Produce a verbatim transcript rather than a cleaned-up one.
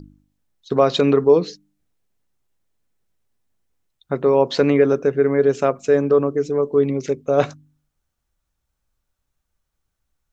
सुभाष चंद्र बोस। हटो, ऑप्शन ही गलत है फिर मेरे हिसाब से, इन दोनों के सिवा कोई नहीं हो सकता।